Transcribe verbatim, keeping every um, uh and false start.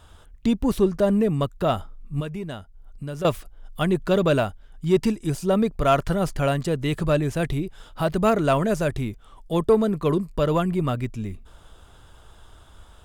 टिपू सुलतानने मक्का, मदिना, नजफ आणि करबला येथील इस्लामिक प्रार्थनास्थळांच्या देखभालीसाठी हातभार लावण्यासाठी ओटोमनकडून परवानगी मागितली.